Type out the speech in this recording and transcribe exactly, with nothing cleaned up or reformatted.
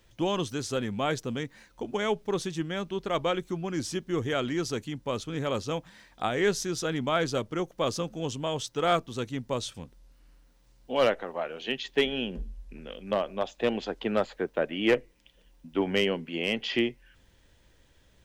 donos desses animais também, como é o procedimento, o trabalho que o município realiza aqui em Passo Fundo em relação a esses animais, a preocupação com os maus tratos aqui em Passo Fundo. Olha, Carvalho, a gente tem, nós temos aqui na Secretaria do Meio Ambiente